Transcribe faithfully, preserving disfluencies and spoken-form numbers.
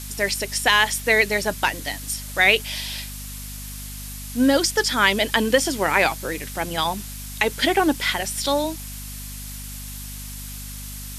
there's success, there, there's abundance, right? Most of the time, and, and this is where I operated from, y'all, I put it on a pedestal